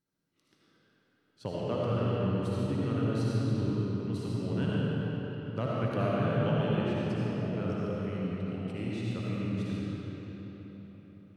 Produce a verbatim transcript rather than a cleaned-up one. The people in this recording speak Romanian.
Sau Tatăl nostru din care nu se, nu se pune, dar pe care oamenii și înțelegează ca fiind ok și ca fiind niște